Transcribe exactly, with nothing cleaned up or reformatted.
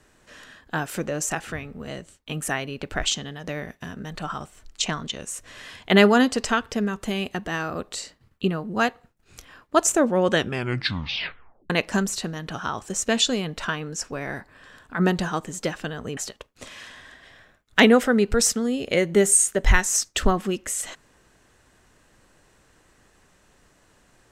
uh, for those suffering with anxiety, depression, and other uh, mental health challenges. And I wanted to talk to Martin about, you know, what what's the role that managers when it comes to mental health, especially in times where our mental health is definitely listed. I know for me personally, it, this the past twelve weeks